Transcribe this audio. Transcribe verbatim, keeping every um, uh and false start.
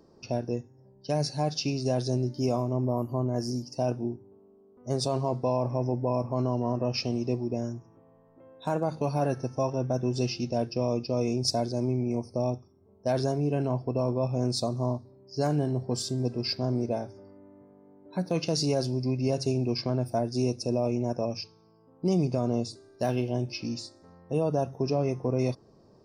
کرده که از هر چیز در زندگی آنان به آنها نزدیکتر بود. انسانها بارها و بارها نام آن را شنیده بودند. هر وقت و هر اتفاق بد و زشتی در جای جای این سرزمین می افتاد، در ضمیر ناخودآگاه انسانها ظن نخستین به دشمن می رفت. حتی کسی از وجودیت این دشمن فرضی اطلاعی نداشت. نمی دانست دقیقاً کیست و یا در کجای کره